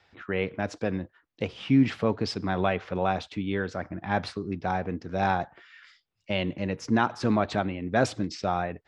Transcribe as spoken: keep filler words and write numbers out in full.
create. And that's been a huge focus of my life for the last two years. I can absolutely dive into that. And, and it's not so much on the investment side,